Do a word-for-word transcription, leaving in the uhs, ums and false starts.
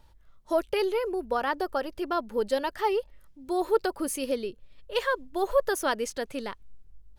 ହୋଟେଲ୍‌ରେ ମୁଁ ବରାଦ କରିଥିବା ଭୋଜନ ଖାଇ ବହୁତ ଖୁସି ହେଲି। ଏହା ବହୁତ ସ୍ୱାଦିଷ୍ଟ ଥିଲା।